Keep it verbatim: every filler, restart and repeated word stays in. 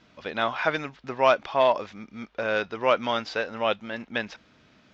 of it. Now, having the, the right part of uh, the right mindset and the right men mentality